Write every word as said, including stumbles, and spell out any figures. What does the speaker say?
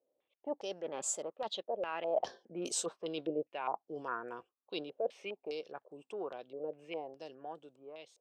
Più che benessere, piace parlare di sostenibilità umana, quindi far sì che la cultura di un'azienda, il modo di ess